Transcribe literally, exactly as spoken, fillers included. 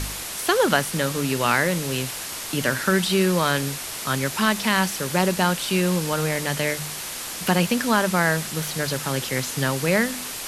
Some of us know who you are, and we've either heard you on, on your podcast or read about you in one way or another. But I think a lot of our listeners are probably curious to know, where